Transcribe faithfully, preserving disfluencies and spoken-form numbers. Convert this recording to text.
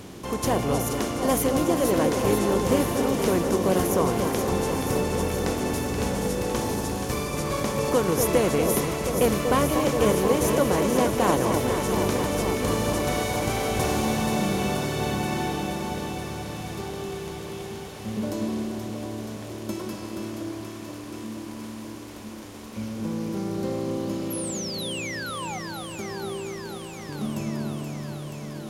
Escucharlos, la semilla del Evangelio dé fruto en tu corazón. Con ustedes, el Padre Ernesto María Caro.